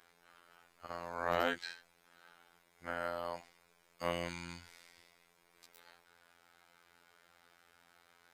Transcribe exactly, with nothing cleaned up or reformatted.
Alright. Now, um...